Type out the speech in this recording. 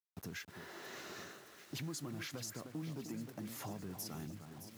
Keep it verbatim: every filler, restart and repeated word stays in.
Ich muss meiner Schwester unbedingt ein Vorbild sein.